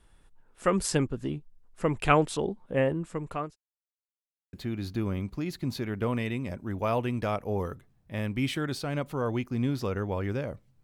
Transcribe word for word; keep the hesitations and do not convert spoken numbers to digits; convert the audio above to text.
from sympathy, from counsel, and from consolation is doing, please consider donating at rewilding dot org. And be sure to sign up for our weekly newsletter while you're there.